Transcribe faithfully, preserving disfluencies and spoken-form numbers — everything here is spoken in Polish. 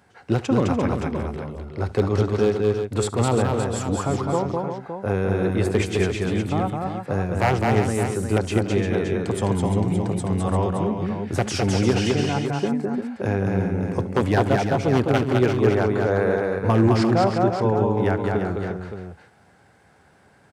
Dlaczego? Dlaczego? Dlaczego? Dlatego, że Ty doskonale słuchasz Go, e, jesteś cierpliwy, e, ważne jest dla Ciebie to, co On mówi, to, co On robi, zatrzymujesz się na tym, e, odpowiadasz na to, nie traktujesz Go jak maluszka, tylko jak, jak, jak